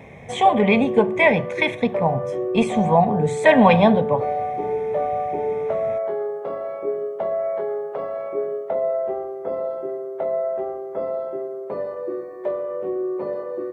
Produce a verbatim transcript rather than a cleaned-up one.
L'utilisation de l'hélicoptère est très fréquente et souvent le seul moyen de porter.